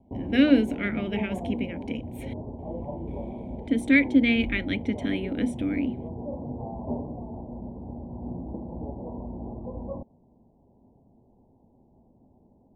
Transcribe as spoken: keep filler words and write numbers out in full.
Those are all the housekeeping updates. To start today, I'd like to tell you a story.